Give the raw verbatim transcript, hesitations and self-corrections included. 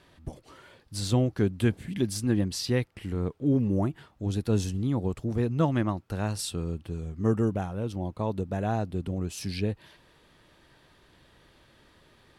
Bon, disons que depuis le dix-neuvième siècle, au moins, aux États-Unis, on retrouve énormément de traces de murder ballads ou encore de ballades dont le sujet